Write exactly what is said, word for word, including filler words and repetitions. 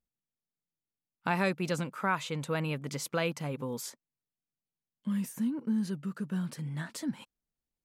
I hope he doesn't crash into any of the display tables. I think there's a book about anatomy.